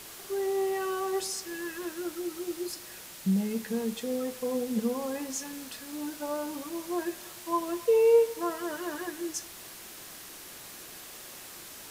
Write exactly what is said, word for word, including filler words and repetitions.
we ourselves make a joyful noise unto the Lord, all ye lands.